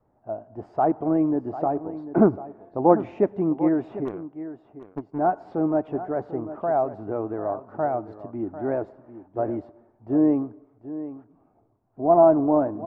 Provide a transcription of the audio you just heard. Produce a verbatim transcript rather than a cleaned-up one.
uh, discipling the disciples. The Lord is shifting gears here. He's not so much addressing crowds, though there are crowds to be addressed, but He's doing one-on-one